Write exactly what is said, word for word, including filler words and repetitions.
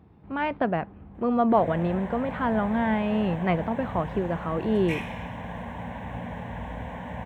ไม่แต่แบบมึงมาบอกวันนี้มันก็ไม่ทันแล้วไงไหนจะต้องไปขอคิวจากเขาอีก